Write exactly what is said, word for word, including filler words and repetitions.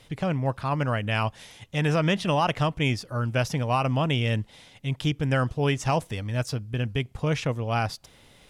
becoming more common right now. And as I mentioned, a lot of companies are investing a lot of money in, in keeping their employees healthy. I mean, that's a, been a big push over the last